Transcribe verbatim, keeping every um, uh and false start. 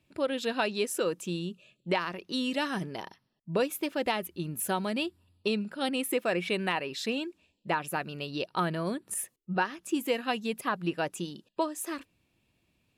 پروژه های صوتی در ایران. با استفاده از این سامانه امکان سفارش نریشن در زمینه آنونس و تیزرهای تبلیغاتی با صرف